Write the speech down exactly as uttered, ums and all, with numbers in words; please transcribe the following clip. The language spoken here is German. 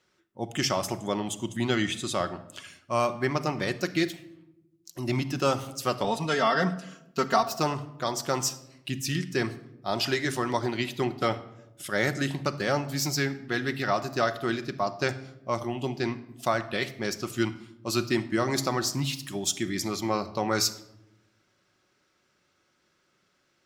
abgeschasselt worden, um es gut wienerisch zu sagen. Äh, wenn man dann weitergeht, in die Mitte der zweitausender Jahre, da gab es dann ganz, ganz gezielte Anschläge, vor allem auch in Richtung der Freiheitlichen Partei. Und wissen Sie, weil wir gerade die aktuelle Debatte auch rund um den Fall Teichtmeister führen, also die Empörung ist damals nicht groß gewesen, dass man damals